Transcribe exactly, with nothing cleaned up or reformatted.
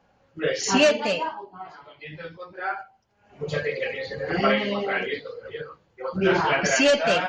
Siete. Con viento en contra, mucha técnica tienes que tener para encontrar el viento, pero yo no. Siete.